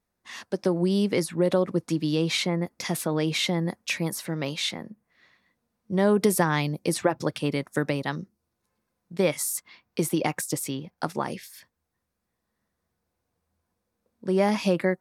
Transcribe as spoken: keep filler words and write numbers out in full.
But the weave is riddled with deviation, tessellation, transformation. No design is replicated verbatim. This is the ecstasy of life. Leah Hager